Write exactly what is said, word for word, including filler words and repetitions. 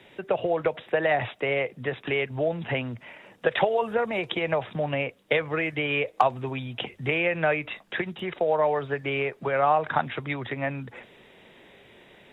that the hold-ups the last day displayed one thing. The tolls are making enough money every day of the week, day and night, twenty-four hours a day. We're all contributing, and